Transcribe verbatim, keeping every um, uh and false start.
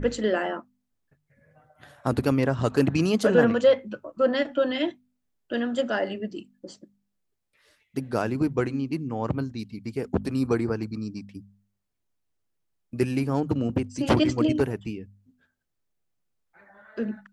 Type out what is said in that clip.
पे चिल्लाया। हाँ तो क्या मेरा हक भी नहीं है चिल्लाने? तूने मुझे तूने तूने तूने मुझे गाली भी दी उसमें। देख गाली कोई बड़ी नहीं दी, नॉर्मल दी थी, ठीक है, उतनी बड़ी वाली भी नहीं दी थी। दिल्ली का हूँ तो मुंह पे इतनी छोटी मोटी तो रहती है।